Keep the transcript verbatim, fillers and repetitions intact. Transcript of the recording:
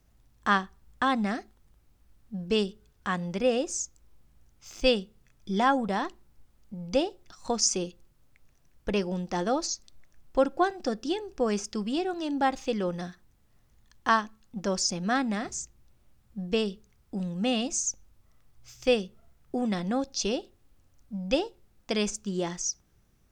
A. Ana, B. Andrés, C. Laura, D. José. Pregunta dos. ¿Por cuánto tiempo estuvieron en Barcelona? A. Dos semanas, B. Un mes, C. Una noche, D. Tres días.